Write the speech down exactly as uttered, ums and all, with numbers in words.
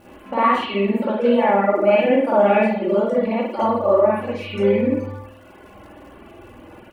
fashion, but they are vibrant colors below the depth of a reflection.